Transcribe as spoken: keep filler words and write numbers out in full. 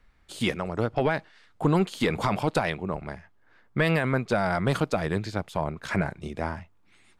เขียนออกมาด้วยเพราะว่าคุณต้องเขียนความเข้าใจของคุณออกมาไม่งั้นมันจะไม่เข้าใจเรื่องที่ซับซ้อนขนาดนี้ได้